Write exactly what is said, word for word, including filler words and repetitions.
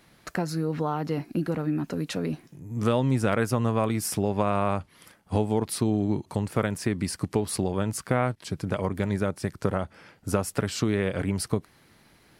odkazujú vláde Igorovi Matovičovi. Veľmi zarezonovali slova hovorcu konferencie biskupov Slovenska, čo je teda organizácia, ktorá zastrešuje rímsko